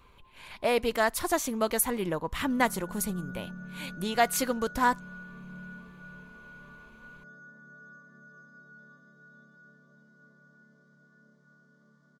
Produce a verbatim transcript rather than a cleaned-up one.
애비가 처자식 먹여 살리려고 밤낮으로 고생인데 네가 지금부터 하...